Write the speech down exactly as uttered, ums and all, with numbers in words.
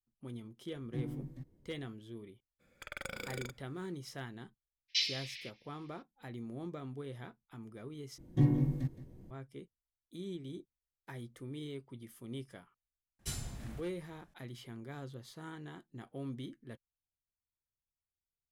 mwenye mkia mrefu tena mzuri. Aliutamani sana kiasi cha kwamba alimuomba mbweha amgawie wake ili aitumie kujifunika. Mbweha alishangazwa sana na ombi la